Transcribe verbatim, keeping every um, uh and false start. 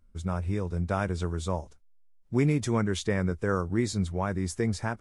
was not healed and died as a result. We need to understand that there are reasons why these things happen.